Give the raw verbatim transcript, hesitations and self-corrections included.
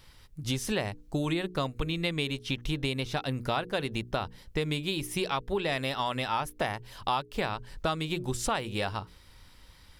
जिसलै courier company ने मेरी चिट्ठी देने शा इन्कार करी दित्ता ते मिगी इस्सी आपूं लैने औने आस्तै आखेआ तां मिगी गुस्सा आई गेआ हा।